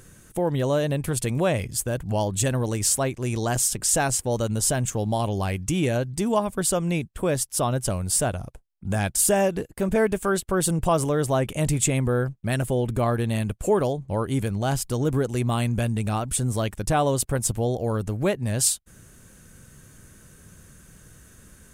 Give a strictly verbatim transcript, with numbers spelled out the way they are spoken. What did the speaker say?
formula in interesting ways that, while generally slightly less successful than the central model idea, do offer some neat twists on its own setup. That said, compared to first-person puzzlers like Antichamber, Manifold Garden, and Portal, or even less deliberately mind-bending options like the Talos Principle or The Witness,